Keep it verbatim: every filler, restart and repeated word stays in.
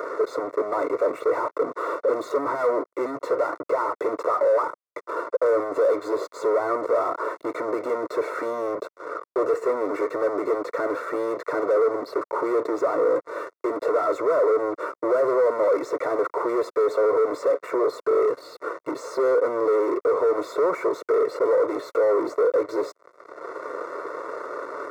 that something might eventually happen. And somehow into that gap, into that lack um, that exists around that, you can begin to feed other things. You can then begin to kind of feed kind of elements of queer desire into that as well. And whether or not it's a kind of queer space or a homosexual space, it's certainly a homosocial space, a lot of these stories that exist